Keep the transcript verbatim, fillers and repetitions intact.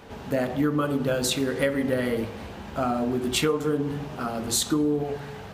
that your money does here every day uh, with the children, uh, the school,